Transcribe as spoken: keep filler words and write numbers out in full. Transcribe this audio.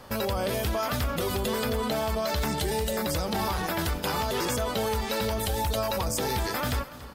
Whatever, no woman will never be trading some money. I'm disappointed in Africa, my second.